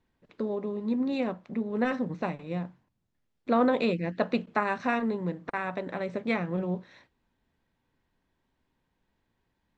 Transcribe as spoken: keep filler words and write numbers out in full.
ตัวดูเงียบๆดูน่าสงสัยอ่ะแล้วนางเอกอะแต่ปิดตาข้างหนึ่งเหมือนตาเป็นอะไรสักอย่างไม่รู้